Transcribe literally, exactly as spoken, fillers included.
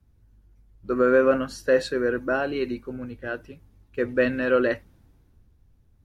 Dove avevano steso i verbali ed i comunicati, che vennero letti.